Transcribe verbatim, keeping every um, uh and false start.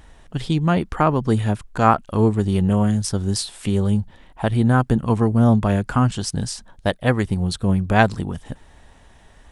But he might probably have got over the annoyance of this feeling had he not been overwhelmed by a consciousness that everything was going badly with him.